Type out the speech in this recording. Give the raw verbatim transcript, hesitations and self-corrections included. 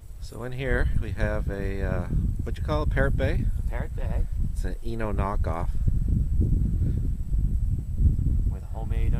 So in here we have a, uh, what do you call it, Parrot Bay? Parrot Bay. It's an Eno knockoff. With homemade